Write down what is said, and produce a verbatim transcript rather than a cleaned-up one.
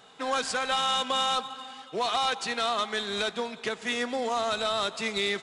وسلاما وآتنا من لدنك في موالاتهم